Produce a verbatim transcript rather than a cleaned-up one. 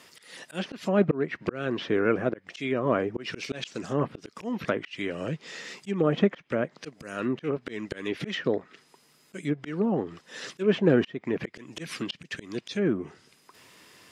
As the fibre-rich bran cereal had a G I which was less than half of the cornflakes G I, you might expect the bran to have been beneficial. But you'd be wrong. There was no significant difference between the two.